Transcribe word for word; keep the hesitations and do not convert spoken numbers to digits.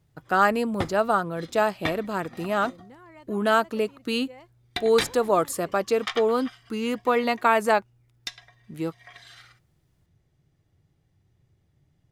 म्हाका आनी म्हज्या वांगडच्या हेर भारतीयांक उणाक लेखपी पोस्ट व्हॉट्सयॅपाचेर पळोवन पीळ पडलें काळजाक. व्यक्